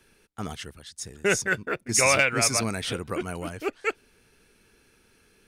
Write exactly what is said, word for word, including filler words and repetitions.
I'm not sure if I should say this. this Go is, ahead, This Rabbi. is when I should have brought my wife.